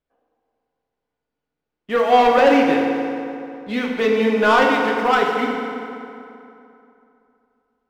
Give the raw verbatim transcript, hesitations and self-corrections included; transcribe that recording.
You're already there. You've been united to Christ. You,